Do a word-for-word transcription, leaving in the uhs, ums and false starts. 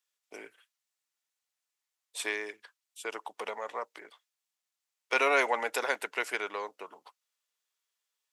eh, se, se recupera más rápido. Pero no, igualmente la gente prefiere el odontólogo.